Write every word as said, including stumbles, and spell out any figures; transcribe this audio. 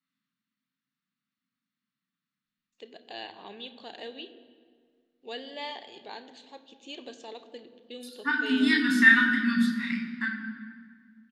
تبقى عميقة أوي، والّا يبقى عندِك صحاب كتير بس علاقتِك بيهم صحاب سطحية؟ كتير بس علاقتي بيهم سطحية.